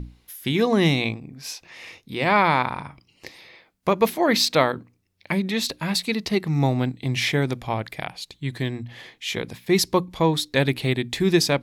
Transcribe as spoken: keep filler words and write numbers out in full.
Feelings. Yeah. But before I start, I just ask you to take a moment and share the podcast. You can share the Facebook post dedicated to this episode